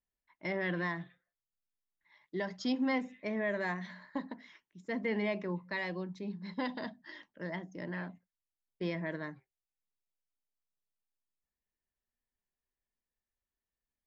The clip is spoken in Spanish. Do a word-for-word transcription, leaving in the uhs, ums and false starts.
Es verdad. Los chismes, es verdad. Quizás tendría que buscar algún chisme relacionado. Sí, es verdad.